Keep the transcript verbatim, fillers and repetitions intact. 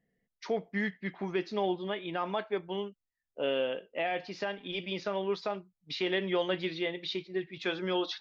çok büyük bir kuvvetin olduğuna inanmak ve bunun e, eğer ki sen iyi bir insan olursan bir şeylerin yoluna gireceğini, bir şekilde bir çözüm yolu